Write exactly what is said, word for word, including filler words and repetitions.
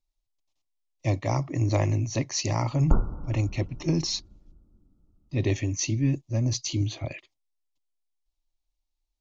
Er gab in seinen sechs Jahren bei den Capitals der Defensive seines Teams Halt.